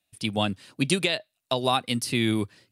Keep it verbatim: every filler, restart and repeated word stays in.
fifty-one. We do get a lot into